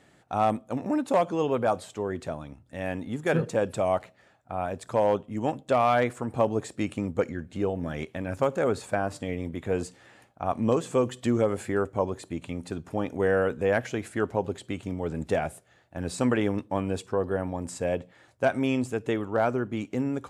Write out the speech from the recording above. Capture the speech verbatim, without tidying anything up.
Um, I want to talk a little bit about storytelling, and you've got a TED Talk. Uh, it's called "You Won't Die from Public Speaking, but Your Deal Might," and I thought that was fascinating because uh, most folks do have a fear of public speaking to the point where they actually fear public speaking more than death. And as somebody on this program once said, that means that they would rather be in the